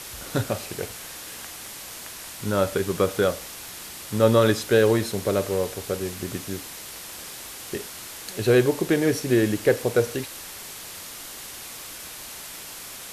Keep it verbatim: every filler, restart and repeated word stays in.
Non, ça il faut pas faire. Non, non, les super-héros ils sont pas là pour, pour faire des, des bêtises. Et j'avais beaucoup aimé aussi les, les quatre fantastiques.